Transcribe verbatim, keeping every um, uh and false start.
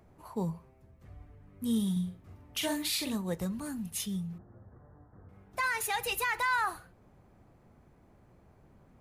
呼，你装饰了我的梦境。大小姐驾到！